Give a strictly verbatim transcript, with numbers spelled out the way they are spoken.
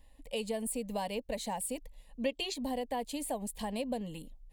एजन्सीद्वारे प्रशासित ब्रिटिश भारताची संस्थाने बनली.